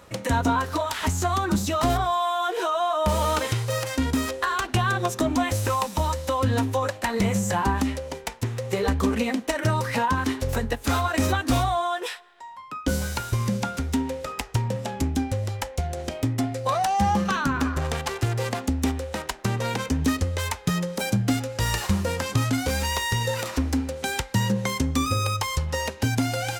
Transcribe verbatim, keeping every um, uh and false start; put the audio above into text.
Trabajo es solución. Oh, hagamos con nuestro voto la fortaleza de la corriente roja. Frente Flores Magón. ¡Opa!